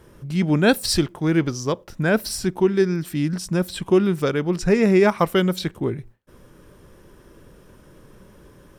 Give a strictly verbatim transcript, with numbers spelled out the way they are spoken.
جيبوا نفس الكويري بالظبط، نفس كل الفيلدز، نفس كل الفاريبلز، هي هي حرفيا نفس الكويري.